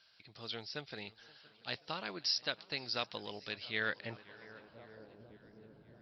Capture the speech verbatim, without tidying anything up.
Composer and Symphony. I thought I would step things up a little bit here and